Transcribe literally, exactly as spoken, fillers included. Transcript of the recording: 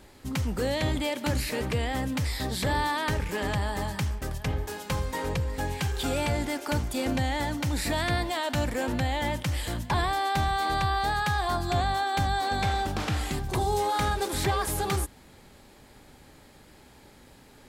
Гүлдер бүршігін жарып, келді көктемім жаңа бір үміт алып, қуанып жасымыз